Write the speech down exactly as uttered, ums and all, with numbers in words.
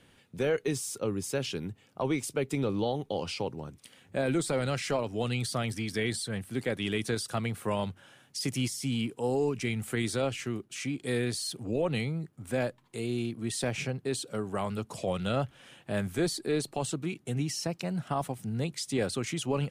There is a recession. Are we expecting a long or a short one? Uh, it looks like we're not short of warning signs these days. So if you look at the latest coming from Citi C E O Jane Fraser, she, she is warning that a recession is around the corner, and this is possibly in the second half of next year. So she's warning